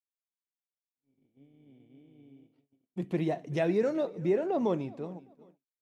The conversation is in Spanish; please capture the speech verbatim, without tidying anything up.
Uy, pero ya, ya vieron, lo- vieron los monitos.